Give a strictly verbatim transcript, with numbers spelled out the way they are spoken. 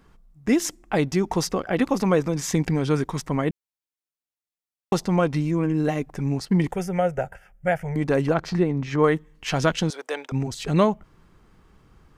this ideal customer, ideal customer is not the same thing as just a customer. What customer do you like the most? Maybe the customers that buy from you that you actually enjoy transactions with them the most. You're not